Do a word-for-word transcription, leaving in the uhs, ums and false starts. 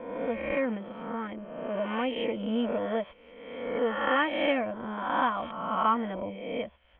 The airman's line, the mitred negro lift, the flat air of the cloud, abominable gift.